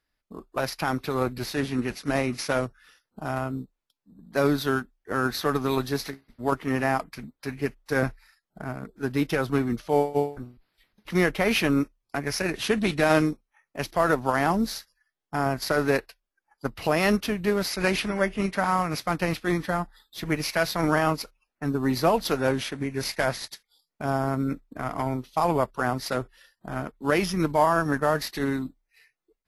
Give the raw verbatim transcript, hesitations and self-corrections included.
less time till a decision gets made. So um, those are, are sort of the logistics, working it out to, to get uh, uh, the details moving forward. Communication, like I said, it should be done as part of rounds uh, so that the plan to do a sedation awakening trial and a spontaneous breathing trial should be discussed on rounds, and the results of those should be discussed um, uh, on follow-up rounds. So uh, raising the bar in regards to